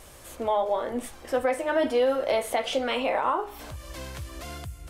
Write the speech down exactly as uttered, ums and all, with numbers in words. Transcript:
small ones. So first thing I'm gonna do is section my hair off.